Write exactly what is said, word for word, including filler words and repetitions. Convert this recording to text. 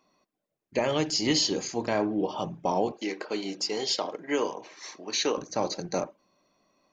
然而即使覆盖物很薄，也可以减少热辐射造成的